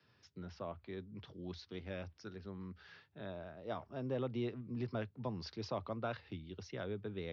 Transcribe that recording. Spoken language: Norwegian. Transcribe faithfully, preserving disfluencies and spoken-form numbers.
saker, trosfrihet, liksom, eh, ja, en del av de litt mer vanskelige sakene der høyresiden er jo beveget